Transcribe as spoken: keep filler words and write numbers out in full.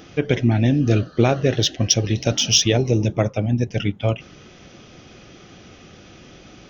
permanent del Pla de Responsabilitat Social del Departament de Territori.